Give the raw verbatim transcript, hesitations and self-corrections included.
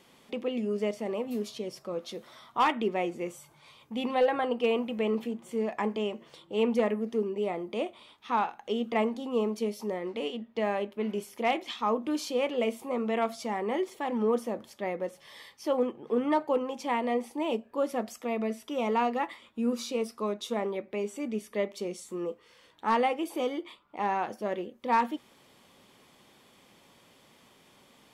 Multiple users అనేవి use చేసుకోవచ్చు are devices. దీనివల్ల మనకి ఏంటి బెనిఫిట్స్ అంటే ఏం జరుగుతుంది అంటే ఈ ట్రంకింగ్ ఏం చేస్తుంది అంటే it it will describes how to share less number of channels for more subscribers. So ఉన్న కొన్ని ఛానల్స్ని ఎక్కువ సబ్స్క్రైబర్స్కి ఎలాగా యూజ్ చేసుకోవచ్చు అని చెప్పేసి డిస్క్రైబ్ చేస్తుంది. అలాగే సెల్ సారీ ట్రాఫిక్